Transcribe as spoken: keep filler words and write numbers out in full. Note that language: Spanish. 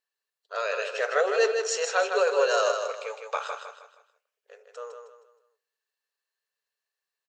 A ver, es que Rowlet sí es algo de volador, porque es un pájaro. Entonces...